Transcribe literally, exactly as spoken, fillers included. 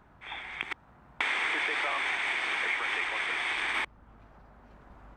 Two take on. Take one, take one, six.